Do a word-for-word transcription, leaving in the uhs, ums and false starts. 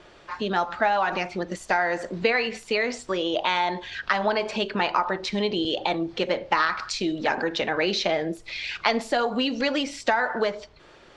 female pro on Dancing with the Stars very seriously, and I want to take my opportunity and give it back to younger generations. And so we really start with